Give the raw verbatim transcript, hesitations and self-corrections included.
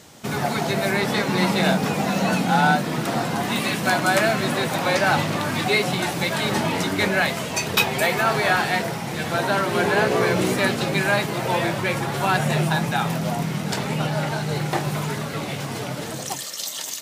Good generation Malaysia. Uh, this is my mother, Mister Subaira. Today she is making chicken rice. Right now we are at the Bazaar Ramadan where we sell chicken rice before we break the fast at sundown.